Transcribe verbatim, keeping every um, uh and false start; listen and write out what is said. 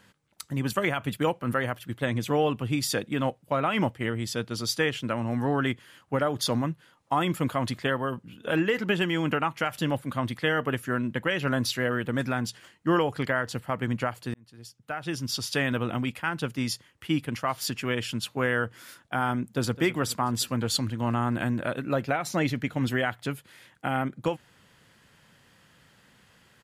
And he was very happy to be up and very happy to be playing his role. But he said, you know, while I'm up here, he said, there's a station down home Rory without someone. I'm from County Clare. We're a little bit immune. They're not drafting him up from County Clare, but if you're in the Greater Leinster area, the Midlands, your local guards have probably been drafted into this. That isn't sustainable, and we can't have these peak and trough situations where um, there's a big response when there's something going on. And uh, like last night, it becomes reactive. Um, gov-